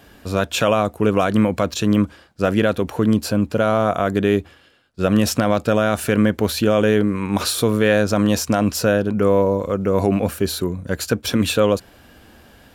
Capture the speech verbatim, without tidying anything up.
začala kvůli vládním opatřením zavírat obchodní centra a kdy zaměstnavatelé a firmy posílali masově zaměstnance do, do home officeu. Jak jste přemýšlel vlastně?